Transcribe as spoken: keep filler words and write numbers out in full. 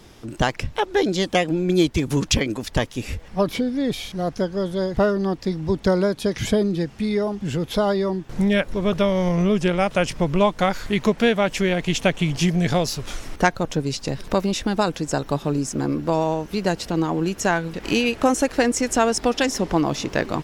Tak, a będzie tak mniej tych włóczęgów takich. Oczywiście, dlatego że pełno tych buteleczek wszędzie piją, rzucają. Nie, bo będą ludzie latać po blokach i kupywać u jakichś takich dziwnych osób. Tak, oczywiście. Powinniśmy walczyć z alkoholizmem, bo widać to na ulicach i konsekwencje całe społeczeństwo ponosi tego.